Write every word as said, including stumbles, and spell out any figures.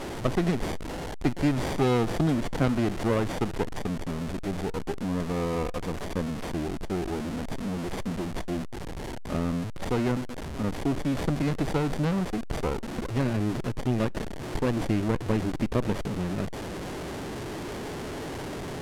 I think it, it gives uh, something which can be a dry subject sometimes, it gives it a bit more of a, of a fun feel to it, and makes it more listenable to. Um, so yeah, uh, forty something episodes now, I think. So yeah, and I think like twenty waiting to be published. I mean, that's